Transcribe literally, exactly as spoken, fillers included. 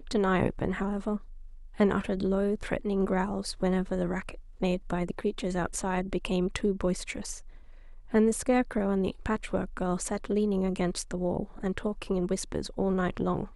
kept an eye open, however, and uttered low, threatening growls whenever the racket made by the creatures outside became too boisterous, and the Scarecrow and the Patchwork Girl sat leaning against the wall and talking in whispers all night long.